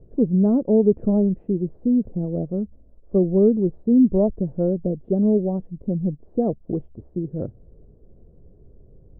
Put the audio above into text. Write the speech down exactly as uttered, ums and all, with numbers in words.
This was not all the triumph she received, however, for word was soon brought to her that General Washington himself wished to see her.